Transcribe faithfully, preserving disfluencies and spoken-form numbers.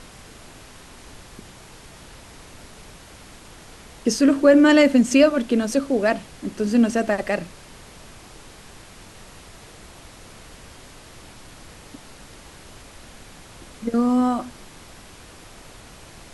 Que suelo jugar más a la defensiva porque no sé jugar, entonces no sé atacar. Yo